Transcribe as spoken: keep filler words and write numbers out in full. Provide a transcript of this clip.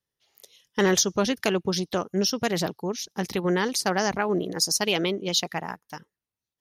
En el supòsit que l'opositor no superés el curs, el tribunal s'haurà de reunir necessàriament i aixecarà acta.